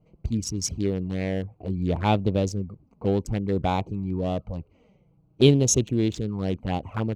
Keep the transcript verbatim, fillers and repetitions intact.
pieces here and there. You have the Vezina goaltender backing you up. Like, in a situation like that, how much